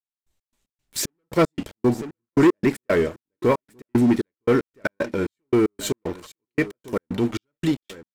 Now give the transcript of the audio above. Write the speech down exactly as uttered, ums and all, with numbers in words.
C'est le même principe. Donc vous allez coller à l'extérieur. D'accord ? Vous mettez la colle euh, sur, sur l'encre. Okay, pas de problème. Donc j'applique